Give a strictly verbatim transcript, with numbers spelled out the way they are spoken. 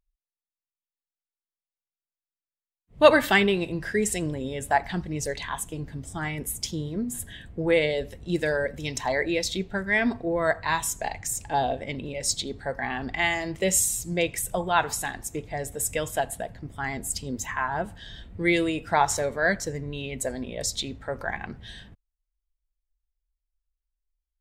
What we're finding increasingly is that companies are tasking compliance teams with either the entire E S G program or aspects of an E S G program. And this makes a lot of sense because the skill sets that compliance teams have really cross over to the needs of an E S G program.